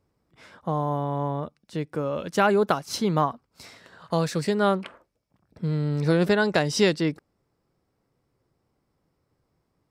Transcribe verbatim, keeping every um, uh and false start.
呃，这个加油打气嘛。呃，首先呢，嗯，首先非常感谢这个。